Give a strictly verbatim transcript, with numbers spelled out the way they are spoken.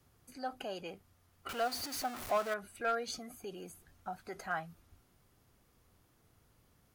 It is located close to some other flourishing cities of the time.